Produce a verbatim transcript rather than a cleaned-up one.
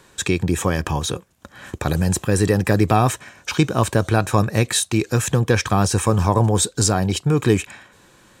gegen die Feuerpause. Parlamentspräsident Gadi Barf schrieb auf der Plattform X, die Öffnung der Straße von Hormuz sei nicht möglich.